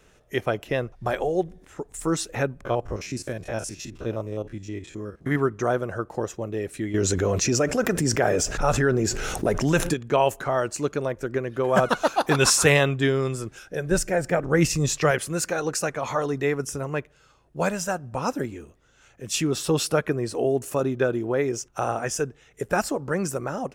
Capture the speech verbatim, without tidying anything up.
if I can. My old pr- first head golf pro, she's fantastic. She played on the L P G A Tour. We were driving her course one day a few years ago, and she's like, look at these guys out here in these like lifted golf carts looking like they're going to go out in the sand dunes. And, and this guy's got racing stripes, and this guy looks like a Harley Davidson. I'm like, why does that bother you? And she was so stuck in these old fuddy-duddy ways. Uh, I said, if that's what brings them out,